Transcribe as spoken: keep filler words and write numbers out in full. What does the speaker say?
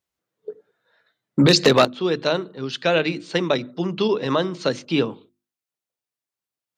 Beste batzuetan euskarari zenbait puntu eman zaizkio.